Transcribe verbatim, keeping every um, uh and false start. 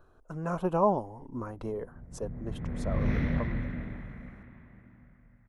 "Not at all, my dear," said Mister Sowerby humbly.